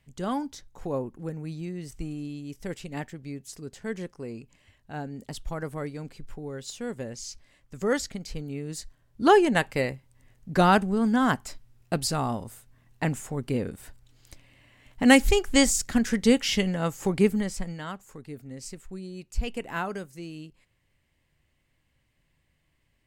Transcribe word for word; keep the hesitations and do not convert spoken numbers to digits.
don't quote when we use the thirteen attributes liturgically um, as part of our Yom Kippur service, the verse continues, Lo Yanakeh, God will not absolve and forgive. And I think this contradiction of forgiveness and not forgiveness, if we take it out of the